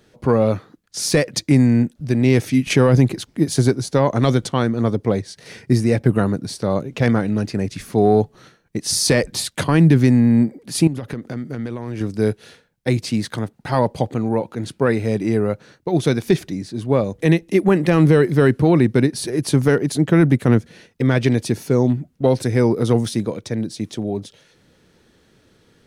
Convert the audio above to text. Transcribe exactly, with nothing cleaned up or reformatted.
opera set in the near future. I think it's, it says at the start, another time, another place is the epigram at the start. It came out in nineteen eighty-four. It's set kind of in, it seems like a, a, a melange of the eighties kind of power pop and rock and spray-haired era, but also the fifties as well. And it, it went down very, very poorly, but it's it's a very it's incredibly kind of imaginative film. Walter Hill has obviously got a tendency towards